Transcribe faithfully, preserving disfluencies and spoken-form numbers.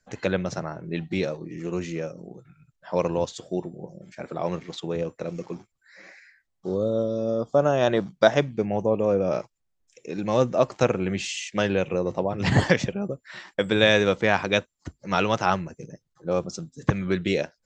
تتكلم مثلا عن البيئه والجيولوجيا والحوار اللي هو الصخور ومش عارف العوامل الرسوبيه والكلام ده كله. و... فانا يعني بحب الموضوع اللي هو يبقى المواد اكتر اللي مش مايله للرياضه طبعا. لا مش الرياضه، بحب اللي هي يبقى فيها حاجات معلومات عامه كده، اللي هو مثلا بتهتم بالبيئه،